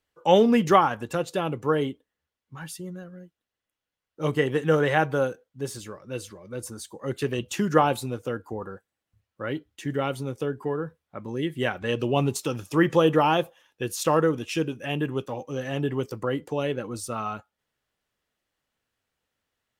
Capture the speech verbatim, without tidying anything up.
only drive, the touchdown to Brate. Am I seeing that right? Okay, they, no, they had the. This is wrong. That's wrong. That's the score. Okay, they had two drives in the third quarter, right? Two drives in the third quarter, I believe. Yeah, they had the one that's the three play drive that started that should have ended with the that ended with the Brate play that was. uh